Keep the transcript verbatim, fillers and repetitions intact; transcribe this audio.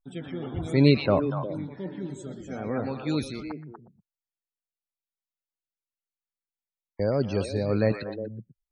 Finito. Siamo chiusi. E oggi se ho letto